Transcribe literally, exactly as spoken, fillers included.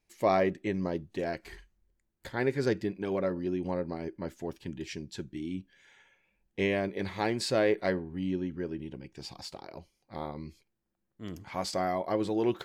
in my deck, kind of because I didn't know what I really wanted my, my fourth condition to be. And in hindsight, I really, really need to make this hostile. Um, mm. Hostile. I was a little